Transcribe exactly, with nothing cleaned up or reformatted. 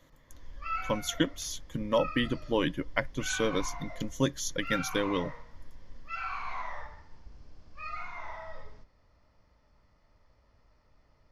Conscripts could not be deployed to active service in conflicts against their will.